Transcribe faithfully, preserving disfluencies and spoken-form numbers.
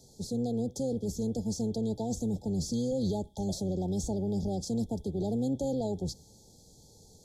La anoche del presidente José Antonio Caz hemos conocido y ya están sobre la mesa algunas reacciones, particularmente de la oposición.